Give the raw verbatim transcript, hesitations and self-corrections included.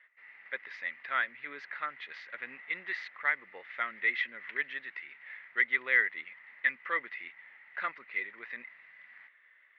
At the same time, he was conscious of an indescribable foundation of rigidity, regularity, and probity, complicated with an